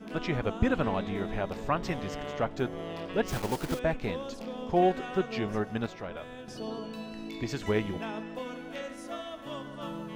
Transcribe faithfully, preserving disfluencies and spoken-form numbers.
Let you have a bit of an idea of how the front end is constructed, let's have a look at the back end, called the Joomla Administrator. This is where you'll